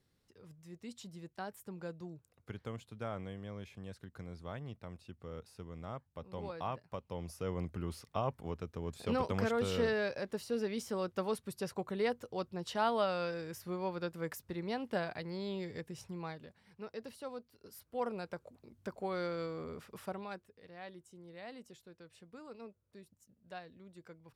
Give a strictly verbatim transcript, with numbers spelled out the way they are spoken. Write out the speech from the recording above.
в две тысячи девятнадцатом году. При том, что да, оно имело еще несколько названий, там типа севен ап, потом вот. Up, потом seven плюс Up, вот это вот все. Ну, потому короче, что... это все зависело от того, спустя сколько лет от начала своего вот этого эксперимента они это снимали. Но это все вот спорно, так, такой формат реалити, не реалити, что это вообще было. Ну, то есть, да, люди как бы